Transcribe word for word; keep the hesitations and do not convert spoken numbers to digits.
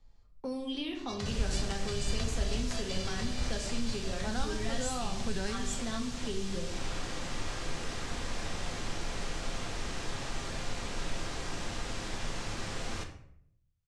উংলিৰ সংগীত ৰচনা কৰিছিল সলিম সুলেমান, কাছিম জিগৰ, গুলৰাজ সিং, আসলাম ফেইজে।